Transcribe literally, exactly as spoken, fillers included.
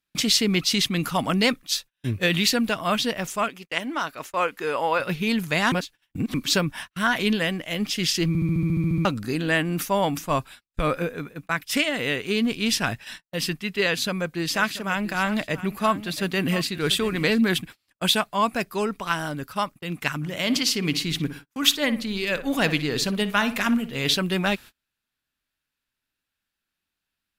antisemitismen kommer nemt. Mm. Øh, ligesom der også er folk i Danmark og folk øh, over hele verden, som har en eller anden antisemitisme, en eller anden form for, for øh, bakterier inde i sig. Altså det der, som er blevet sagt så mange gange, at nu kom der så den her situation i Mellemøsten, og så op ad gulvbrædderne kom den gamle antisemitisme, fuldstændig uh, urevideret, som den var i gamle dage, som den var i